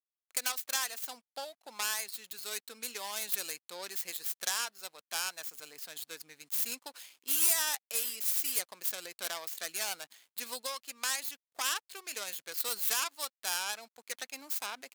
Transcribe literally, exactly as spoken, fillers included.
Porque na Austrália são pouco mais de dezoito milhões de eleitores registrados a votar nessas eleições de dois mil e vinte e cinco e a A E C, a Comissão Eleitoral Australiana, divulgou que mais de quatro milhões de pessoas já votaram, porque, para quem não sabe,